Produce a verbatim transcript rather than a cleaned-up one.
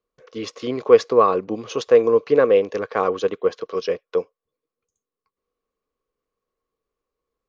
Gli artisti in questo album sostengono pienamente la causa di questo progetto.